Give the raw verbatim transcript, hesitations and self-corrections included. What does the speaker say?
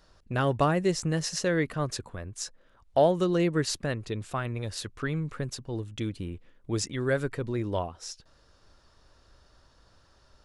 Now by this necessary consequence, all the labor spent in finding a supreme principle of duty was irrevocably lost.